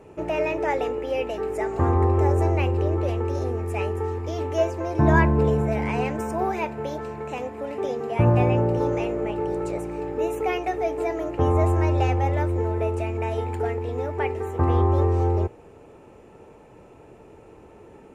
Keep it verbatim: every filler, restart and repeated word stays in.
Talent Olympiad exam on twenty nineteen twenty in science. It gives me lot pleasure. I am so happy, thankful to Indian Talent team and my teachers. This kind of exam increases my level of knowledge and I will continue participating